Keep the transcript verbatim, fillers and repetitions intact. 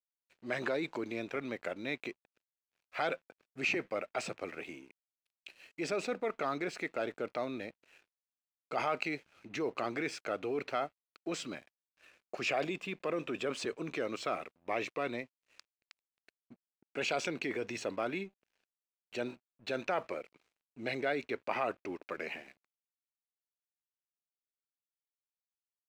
महंगाई को नियंत्रण में करने के हर विषय पर असफल रही। इस अवसर पर कांग्रेस के कार्यकर्ताओं ने कहा कि जो कांग्रेस का दौर था उसमें खुशहाली थी, परंतु जब से उनके अनुसार भाजपा ने प्रशासन की गद्दी संभाली, जन, जनता पर महंगाई के पहाड़ टूट पड़े हैं।